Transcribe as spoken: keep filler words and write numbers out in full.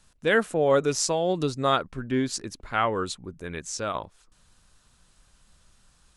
Therefore, the soul does not produce its powers within itself.